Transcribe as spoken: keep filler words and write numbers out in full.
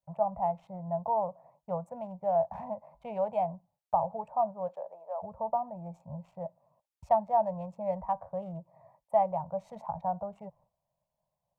状态是能够有这么一个就有点保护创作者的一个乌托邦的一个形式。像这样的年轻人，他可以在两个市场上都去